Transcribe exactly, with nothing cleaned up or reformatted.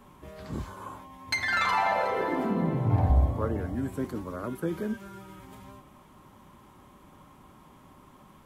Buddy, are you thinking what I'm thinking?